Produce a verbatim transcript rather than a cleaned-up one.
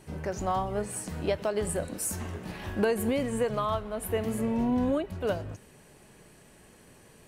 técnicas novas e atualizamos. dois mil e dezenove nós temos muito planos.